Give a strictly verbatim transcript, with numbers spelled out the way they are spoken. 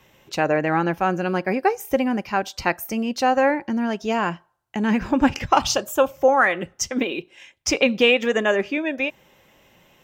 each other. They're on their phones. And I'm like, are you guys sitting on the couch texting each other? And they're like, yeah. And I go, oh my gosh, that's so foreign to me to engage with another human being.